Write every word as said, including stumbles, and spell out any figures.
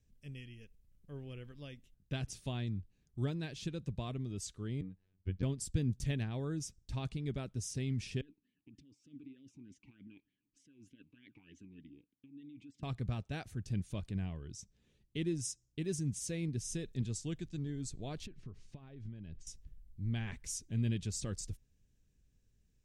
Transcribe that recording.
an idiot or whatever. Like, that's fine. Run that shit at the bottom of the screen, but don't spend ten hours talking about the same shit until somebody else in this cabinet says that that guy's an idiot. And then you just talk about that for ten fucking hours. It is it is insane to sit and just look at the news, watch it for five minutes max, and then it just starts to